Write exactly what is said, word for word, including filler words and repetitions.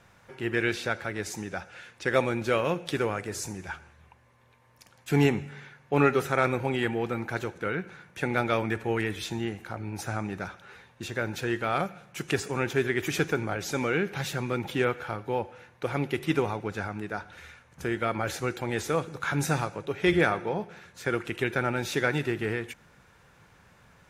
예배를 시작하겠습니다. 제가 먼저 기도하겠습니다. 주님, 오늘도 사랑하는 홍익의 모든 가족들 평강 가운데 보호해 주시니 감사합니다. 이 시간 저희가 주께서 오늘 저희들에게 주셨던 말씀을 다시 한번 기억하고 또 함께 기도하고자 합니다. 저희가 말씀을 통해서 또 감사하고 또 회개하고 새롭게 결단하는 시간이 되게 해 주십시오.